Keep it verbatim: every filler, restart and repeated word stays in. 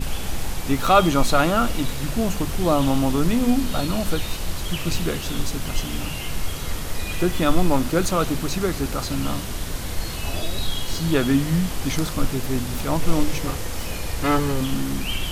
des crabes, j'en sais rien, et puis du coup on se retrouve à un moment donné où, bah non en fait, c'est plus possible avec cette personne-là. Peut-être qu'il y a un monde dans lequel ça aurait été possible avec cette personne-là. S'il y avait eu des choses qui ont été faites différentes le long du chemin. Mmh.